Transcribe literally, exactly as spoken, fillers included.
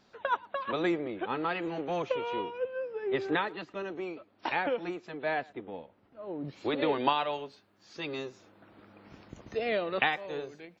Believe me, I'm not even gonna bullshit you. It's not just gonna be athletes and basketball. Oh, shit. We're doing models, singers, damn, that's actors. Old,